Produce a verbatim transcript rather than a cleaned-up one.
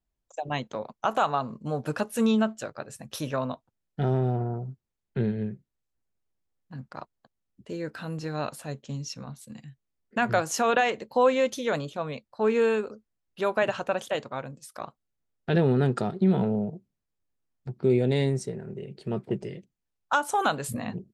じゃないと。あとはまあ、もう部活になっちゃうからですね、企業の。ああ、うんうん。なんか、っていう感じは最近しますね。なんか将来、こういう企業に興味、こういう業界で働きたいとかあるんですか？あ、でもなんか今も僕よねん生なんで決まってて、あ、そうなんですね。